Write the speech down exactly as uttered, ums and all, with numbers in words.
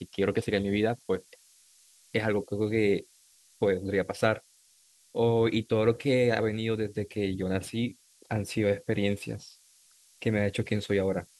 y quiero que sería mi vida, pues es algo que creo que podría pasar. O, y todo lo que ha venido desde que yo nací han sido experiencias que me ha hecho quien soy ahora.